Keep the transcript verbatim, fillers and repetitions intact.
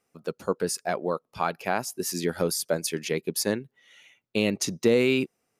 the Purpose at Work podcast. This is your host, Spencer Jacobson. And today